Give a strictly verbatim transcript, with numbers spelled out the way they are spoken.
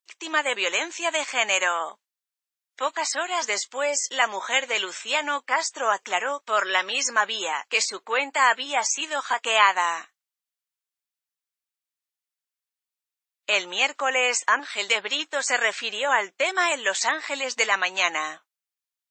víctima de violencia de género. Pocas horas después, la mujer de Luciano Castro aclaró, por la misma vía, que su cuenta había sido hackeada. El miércoles, Ángel de Brito se refirió al tema en Los Ángeles de la Mañana.